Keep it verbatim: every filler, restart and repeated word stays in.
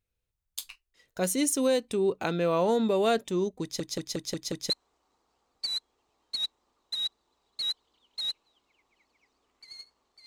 Kasisi wetu amewaomba watu kucha, kucha, kucha, kucha.